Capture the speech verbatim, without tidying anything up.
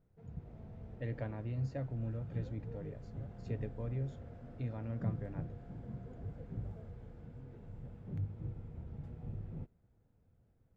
El canadiense acumuló tres victorias, siete podios y ganó el campeonato.